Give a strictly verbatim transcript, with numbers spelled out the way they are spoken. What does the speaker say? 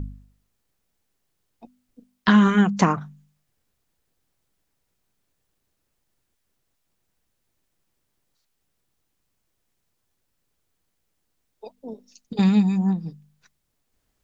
Ah, tá. Hum.